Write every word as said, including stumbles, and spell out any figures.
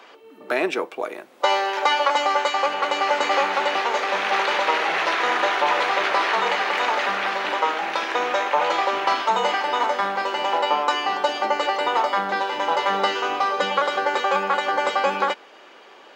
banjo playing.